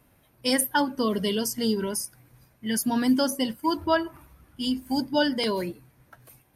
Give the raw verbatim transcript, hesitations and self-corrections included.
Es autor de los libros "Los momentos del fútbol" y "Fútbol de hoy".